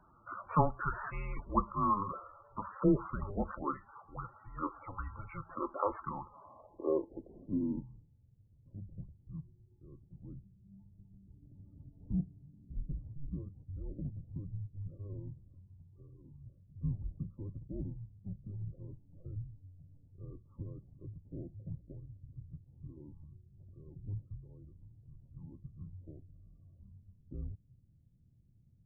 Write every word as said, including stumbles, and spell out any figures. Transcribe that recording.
So to see what the, the full thing looks like with the uh, three-digit uh, passcode, uh, let's uh,